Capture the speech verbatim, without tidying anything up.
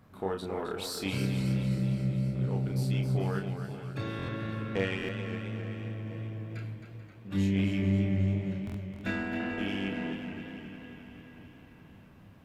Chords in order: C, open C chord, A, G, E,